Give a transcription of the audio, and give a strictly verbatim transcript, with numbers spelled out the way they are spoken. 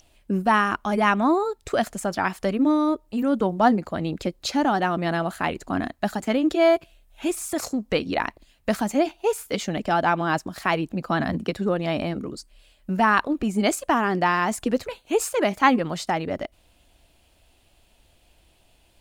و آدما تو اقتصاد رفتاری ما این رو دنبال میکنیم که چرا آدما میان ما خرید کنن. به خاطر اینکه حس خوب بگیرن، به خاطر حسشونه که آدما از ما خرید میکنن دیگه تو دنیای امروز. و اون بیزینسی برنده است که بتونه حس بهتری به مشتری بده.